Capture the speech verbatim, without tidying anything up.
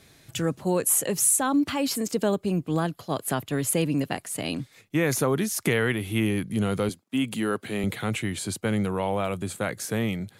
After reports of some patients developing blood clots after receiving the vaccine. Yeah, so it is scary to hear, you know, those big European countries suspending the rollout of this vaccine.